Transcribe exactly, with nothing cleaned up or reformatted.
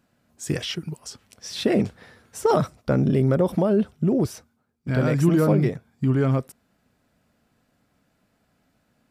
Sehr schön war's. Schön. So, dann legen wir doch mal los mit ja, der nächsten Julian, Folge. Julian hat